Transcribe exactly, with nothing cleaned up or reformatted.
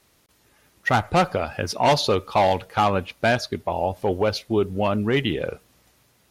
Tripucka has also called college basketball for Westwood One Radio.